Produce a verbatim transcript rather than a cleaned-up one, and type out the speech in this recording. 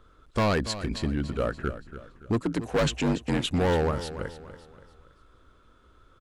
Besides, continued the doctor, look at the question in its moral aspect.